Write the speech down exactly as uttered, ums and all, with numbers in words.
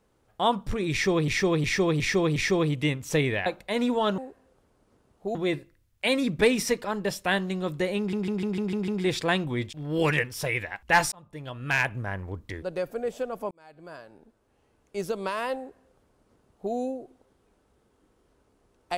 I'm pretty sure he sure he sure he sure he sure he didn't say that. Like anyone who with any basic understanding of the English language wouldn't say that. That's something a madman would do. The definition of a madman is a man who